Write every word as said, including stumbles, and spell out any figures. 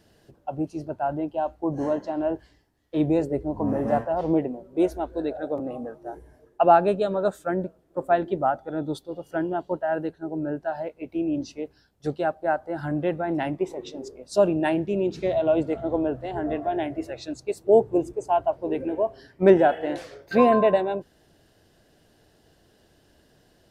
अभी चीज़ बता दें कि आपको dual channel A B S देखने को मिल जाता है और मिड में, बेस में आपको देखने को नहीं मिलता। अब आगे की हम अगर फ्रंट प्रोफाइल की बात करें दोस्तों, तो फ्रंट में आपको टायर देखने को मिलता है अठारह इंच के, जो कि आपके आते हैं हंड्रेड बाई नाइन्टी सेक्शंस के, सॉरी नाइनटीन इंच के एलॉयज देखने को मिलते हैं हंड्रेड बाई नाइन्टी सेक्शंस के, स्पोक व्हील्स के साथ आपको देखने को मिल जाते हैं। Three hundred M M